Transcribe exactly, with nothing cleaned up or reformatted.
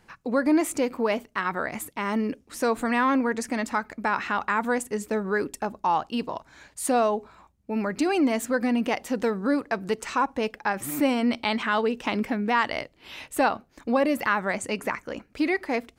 We're going to stick with avarice. And so from now on, we're just going to talk about how avarice is the root of all evil. So when we're doing this, we're going to get to the root of the topic of sin and how we can combat it. So what is avarice exactly? Peter Kreeft